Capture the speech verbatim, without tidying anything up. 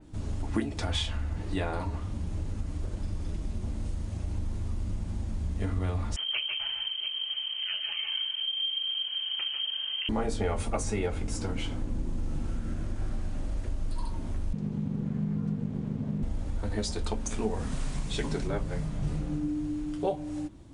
Vintage järn. Jag vill. Reminds me of ASEA fixtures. And here's the top floor. Check the leveling. Oh!